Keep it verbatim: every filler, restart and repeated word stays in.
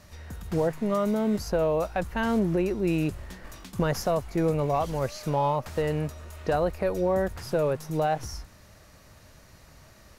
working on them. So I've found lately myself doing a lot more small, thin, delicate work, so it's less